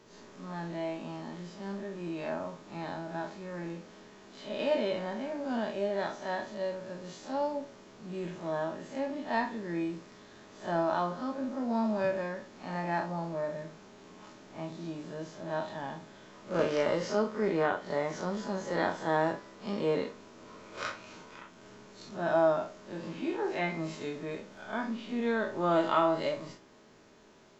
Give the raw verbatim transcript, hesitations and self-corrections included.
Monday, and I just filmed a video, and I'm about to get ready to edit, and I think I'm going to edit outside today because it's so beautiful out. It's seventy-five degrees, so I was hoping for warm weather, and I got warm weather. Thank Jesus, about time. But yeah, it's so pretty out today, so I'm just going to sit outside and edit. But uh, the computer is acting stupid. Our computer was always acting stupid.